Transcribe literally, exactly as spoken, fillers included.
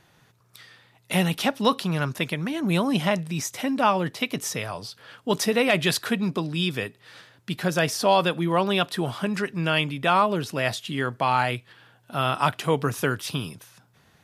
And I kept looking and I'm thinking, man, we only had these ten dollar ticket sales. Well, today I just couldn't believe it because I saw that we were only up to one hundred ninety dollars last year by uh, October thirteenth.